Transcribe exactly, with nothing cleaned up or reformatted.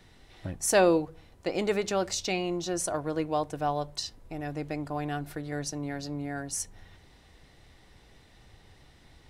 Right. So the individual exchanges are really well developed. You know, they've been going on for years and years and years.